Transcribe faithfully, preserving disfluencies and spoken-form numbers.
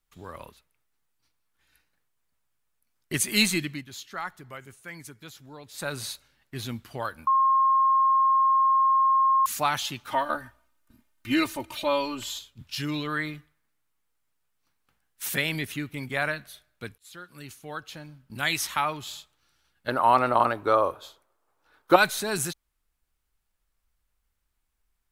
world. It's easy to be distracted by the things that this world says is important. Flashy car, beautiful clothes, jewelry, fame if you can get it, but certainly fortune, nice house, and on and on it goes. God says this